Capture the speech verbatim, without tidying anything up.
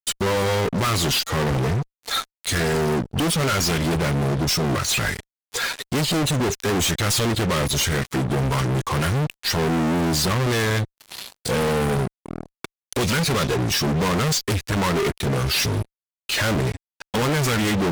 با ورزشکارانه که دو تا نظریه در موردشون مطرحه. یکی این که گفته میشه کسانی که ورزش حرفه‌ای دنبال میکنن چون میزان قدرت بدنیشون بالاست احتمال ابتلاشون کمه. اما نظریه دوم